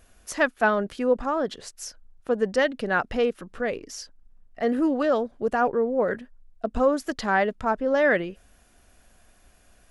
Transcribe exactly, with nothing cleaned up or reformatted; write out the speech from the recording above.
have found few apologists, for the dead cannot pay for praise, and who will, without reward, oppose the tide of popularity?